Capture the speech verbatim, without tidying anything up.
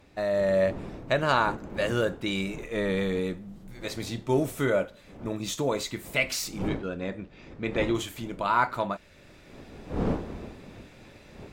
Uh, han har, hvad hedder det, uh, hvad skal man sige, bogført nogle historiske facts i løbet af natten, men da Josefine Brahe kommer